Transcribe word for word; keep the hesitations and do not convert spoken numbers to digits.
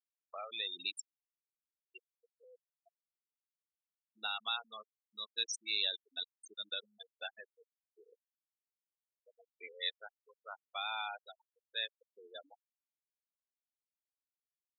culpable y listo. Nada más, no, no sé si al final quisieran dar un mensaje de que, como que esas cosas pasan, no sé, porque digamos,